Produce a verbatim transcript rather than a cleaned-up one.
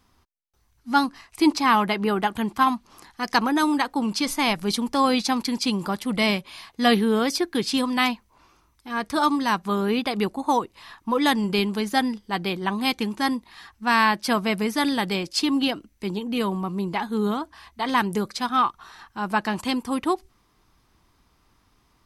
Vâng, xin chào đại biểu Đặng Thuần Phong. À, cảm ơn ông đã cùng chia sẻ với chúng tôi trong chương trình có chủ đề Lời hứa trước cử tri hôm nay. À, thưa ông, là với đại biểu Quốc hội, mỗi lần đến với dân là để lắng nghe tiếng dân và trở về với dân là để chiêm nghiệm về những điều mà mình đã hứa, đã làm được cho họ à, và càng thêm thôi thúc.